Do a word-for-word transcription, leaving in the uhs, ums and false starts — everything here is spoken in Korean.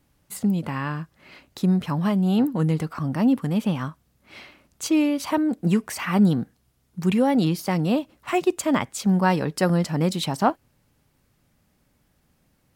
있습니다. 김병화님, 오늘도 건강히 보내세요. 칠삼육사님, 무료한 일상에 활기찬 아침과 열정을 전해주셔서